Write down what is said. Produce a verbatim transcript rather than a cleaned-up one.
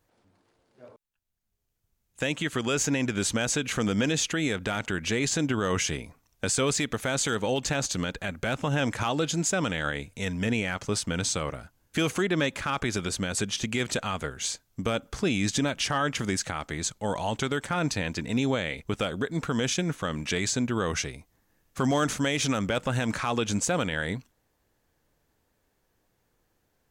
Thank you for listening to this message from the ministry of Doctor Jason DeRouchie, Associate Professor of Old Testament at Bethlehem College and Seminary in Minneapolis, Minnesota. Feel free to make copies of this message to give to others, but please do not charge for these copies or alter their content in any way without written permission from Jason DeRouchie. For more information on Bethlehem College and Seminary,